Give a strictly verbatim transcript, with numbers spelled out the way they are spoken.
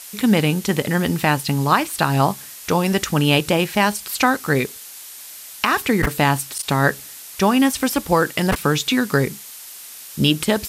committing to the intermittent fasting lifestyle, join the twenty-eight day Fast Start group. After your fast start, join us for support in the first year group. Need tips